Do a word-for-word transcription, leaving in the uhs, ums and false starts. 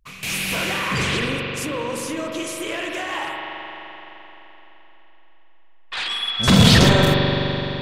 一丁お仕置きしてやるか。